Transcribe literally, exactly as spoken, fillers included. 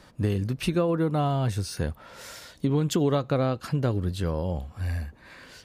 내일도 비가 오려나 하셨어요. 이번 주 오락가락 한다고 그러죠. 네.